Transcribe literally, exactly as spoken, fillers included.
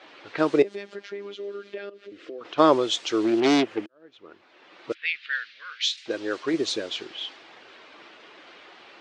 A company of infantry was ordered down from Fort Thomas to relieve the Guardsmen, but they fared worse than their predecessors.